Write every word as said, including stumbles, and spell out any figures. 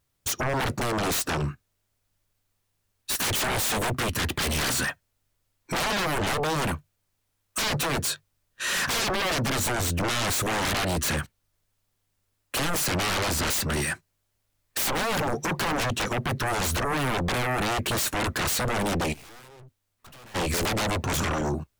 z úmrtným listom. Stačilo si vypýtať peniaze. Milión libier? Otec, ale moja drzosť má svoje hranice. Ken sa náhle zasmeje. Smiech mu okamžite opetuje z druhého brehu rieky svorka severnedy, ktoré ich zvedavo pozorujú.